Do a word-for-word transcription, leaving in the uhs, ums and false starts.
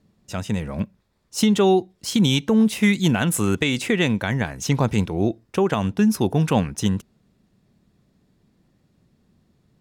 详细内容：新州悉尼东区一男子被确认感染新冠病毒，州长敦促公众今